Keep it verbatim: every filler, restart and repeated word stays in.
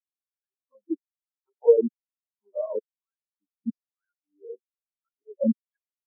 Und, oder auch, die,